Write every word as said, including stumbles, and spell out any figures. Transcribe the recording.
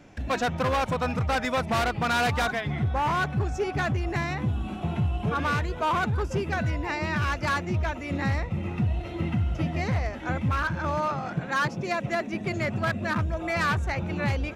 पचहत्तरवां स्वतंत्रता दिवस भारत मना रहा है, क्या कहेंगे? बहुत खुशी का दिन है, हमारी बहुत खुशी का दिन है, आज़ादी का दिन है, ठीक है। और राष्ट्रीय अध्यक्ष जी के नेतृत्व में हम लोग ने आज साइकिल रैली